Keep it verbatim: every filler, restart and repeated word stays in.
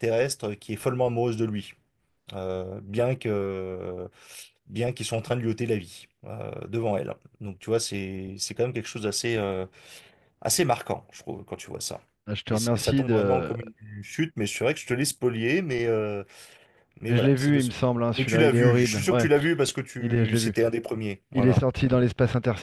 terrestre qui est follement amoureuse de lui, euh, bien que, bien qu'ils soient en train de lui ôter la vie euh, devant elle. Donc tu vois, c'est, c'est quand même quelque chose d'assez euh, assez marquant, je trouve, quand tu vois ça. Ah, je te Et, c'est- et ça remercie tombe vraiment de. comme une chute, mais c'est vrai que je te l'ai spolié, mais, euh, mais Je voilà, l'ai c'est vu, le il me souvenir. semble, hein, Mais tu celui-là, l'as il est vu, je horrible. suis sûr que Ouais, tu l'as vu parce que il est, je tu, l'ai vu. c'était un des premiers. Il est Voilà. sorti dans l'espace intersidéral.